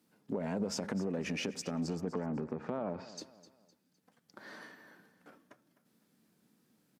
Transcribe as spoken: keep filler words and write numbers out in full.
where the second relationship stands as the ground of the first.